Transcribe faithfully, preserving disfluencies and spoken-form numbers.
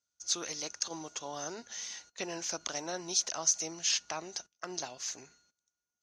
Zu Elektromotoren können Verbrenner nicht aus dem Stand anlaufen.